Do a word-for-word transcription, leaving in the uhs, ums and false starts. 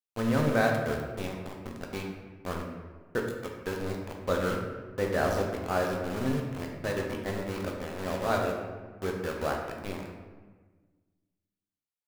When young bachelors came from trips of business or pleasure, they dazzled the eyes of the women and excited the envy of the male rivals with their black bikini.